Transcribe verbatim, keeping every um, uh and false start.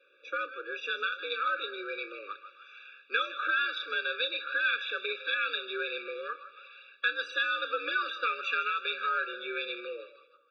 Trumpeter shall not be heard in you anymore. No craftsman of any craft shall be found in you anymore, and the sound of a millstone shall not be heard in you anymore.